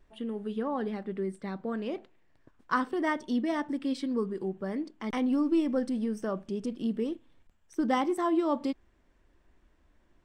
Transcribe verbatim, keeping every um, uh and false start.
option over here, all you have to do is tap on it. After that, eBay application will be opened and, and you'll be able to use the updated eBay. So that is how you update